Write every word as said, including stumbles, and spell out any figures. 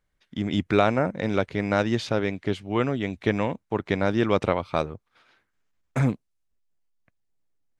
y, y plana en la que nadie sabe en qué es bueno y en qué no, porque nadie lo ha trabajado.